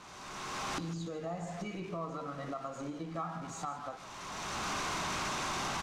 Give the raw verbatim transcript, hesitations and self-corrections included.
I suoi resti riposano nella basilica di Santa